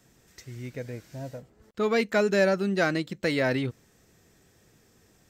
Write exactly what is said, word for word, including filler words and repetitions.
ठीक है, देखते हैं तब। तो भाई कल देहरादून जाने की तैयारी हो